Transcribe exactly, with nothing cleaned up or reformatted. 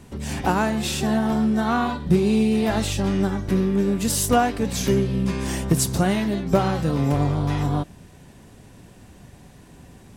I shall not be, I shall not be moved, just like a tree that's planted by the water.